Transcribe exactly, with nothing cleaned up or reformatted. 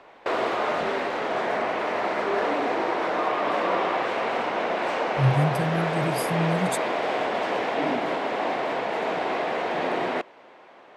Neden temel gereksinimleri